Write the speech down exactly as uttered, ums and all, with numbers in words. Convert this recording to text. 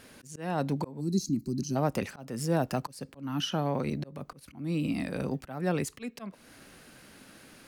zea, dugogodišnji podržavatelj ha de zea, tako se ponašao i doba kad smo mi upravljali Splitom.